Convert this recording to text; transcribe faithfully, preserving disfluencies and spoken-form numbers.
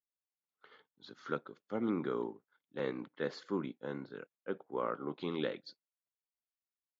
The flock of flamingos land gracefully on their awkward-looking legs.